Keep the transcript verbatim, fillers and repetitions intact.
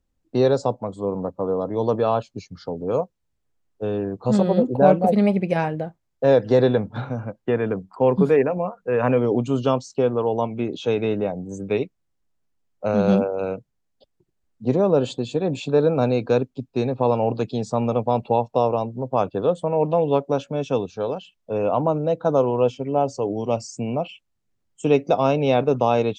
Bir yere sapmak zorunda kalıyorlar. Yola bir ağaç düşmüş oluyor. Ee, kasabada Hmm, korku ilerler. filmi gibi geldi. Evet, gerilim. Gerilim. Korku değil ama e, hani böyle ucuz jump scare'lar olan bir şey değil, yani dizi değil. Hı Ee, hı. Giriyorlar işte içeri, bir şeylerin hani garip gittiğini falan, oradaki insanların falan tuhaf davrandığını fark ediyor. Sonra oradan uzaklaşmaya çalışıyorlar. Ee, ama ne kadar uğraşırlarsa uğraşsınlar sürekli aynı yerde daire